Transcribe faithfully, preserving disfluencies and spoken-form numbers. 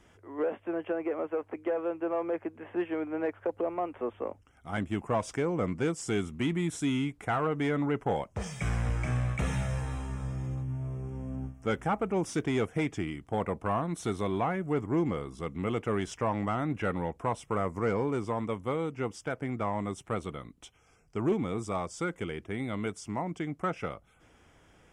resting and trying to get myself together, and then I'll make a decision within the next couple of months or so. I'm Hugh Crossgill, and this is B B C Caribbean Report. The capital city of Haiti, Port-au-Prince, is alive with rumors that military strongman General Prosper Avril is on the verge of stepping down as president. The rumors are circulating amidst mounting pressure